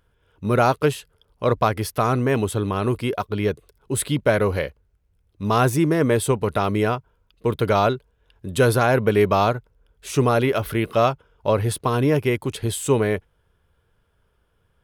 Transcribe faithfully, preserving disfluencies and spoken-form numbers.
مراکش اور پاکستان میں مسلمانوں کی اقلیت اس کی پیرو ہے۔ ماضی میں میسوپوٹامیہ، پرتگال، جزائر بلیبار، شمالی افریقہ اور ہسپانیہ کے کچھ حصوں میں